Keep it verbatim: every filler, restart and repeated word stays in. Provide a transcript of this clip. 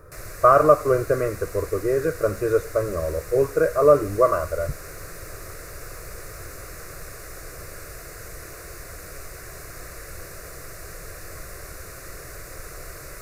Parla fluentemente portoghese, francese e spagnolo, oltre alla lingua madre.